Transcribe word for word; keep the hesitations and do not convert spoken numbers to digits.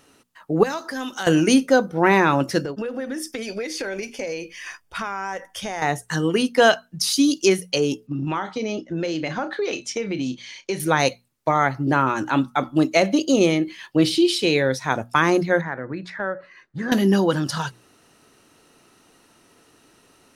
Welcome, Alika Brown, to the When Women Speak with Shirley K podcast. Alika, she is a marketing maven. Her creativity is like bar none. I'm, I'm, when at the end, when she shares how to find her, how to reach her, you're going to know what I'm talking about.